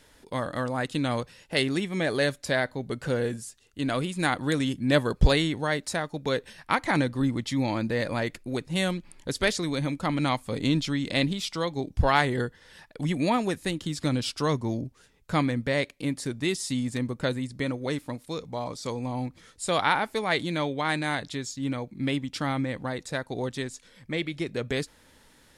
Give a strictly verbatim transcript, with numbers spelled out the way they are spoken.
or, or like, you know, hey, leave him at left tackle because, you know, he's not really never played right tackle. But I kind of agree with you on that. Like with him, especially with him coming off an injury, and he struggled prior. We, one would think he's going to struggle coming back into this season because he's been away from football so long. So I feel like, you know, why not just, you know, maybe try him at right tackle or just maybe get the best.